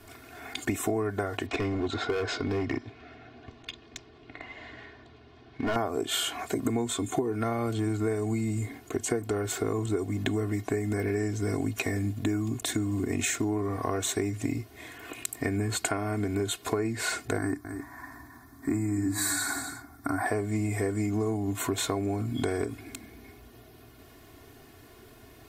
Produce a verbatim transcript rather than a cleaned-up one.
before Doctor King was assassinated. Knowledge. I think the most important knowledge is that we protect ourselves, that we do everything that it is that we can do to ensure our safety in this time, in this place that is a heavy, heavy load for someone that